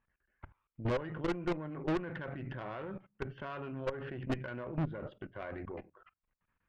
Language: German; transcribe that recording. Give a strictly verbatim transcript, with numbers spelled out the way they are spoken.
Neugründungen ohne Kapital bezahlen häufig mit einer Umsatzbeteiligung.